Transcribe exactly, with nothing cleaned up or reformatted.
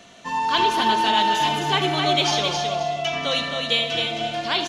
神様からの授かり物でしょうと言って大